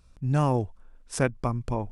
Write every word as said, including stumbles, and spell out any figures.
"No," said Bumpo.